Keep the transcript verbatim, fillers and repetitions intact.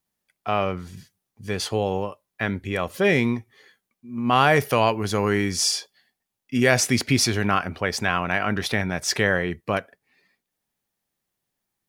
of this whole M P L thing, my thought was always, yes, these pieces are not in place now, and I understand that's scary, but